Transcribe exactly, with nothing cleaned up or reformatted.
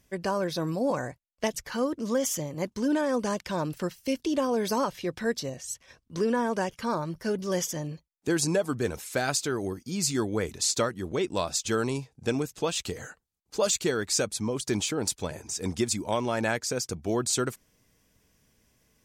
dollars or more. That's code LISTEN at Blue Nile dot com for fifty dollars off your purchase. Blue Nile dot com, code LISTEN. There's never been a faster or easier way to start your weight loss journey than with PlushCare. PlushCare accepts most insurance plans and gives you online access to board-certified...